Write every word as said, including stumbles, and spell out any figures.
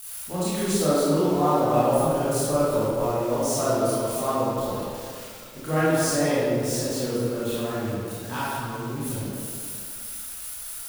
Monte Cristo is a little island I often heard spoken of by the old sailors my father played. A grain of sand in the centre of the Mediterranean, an atom of infinite.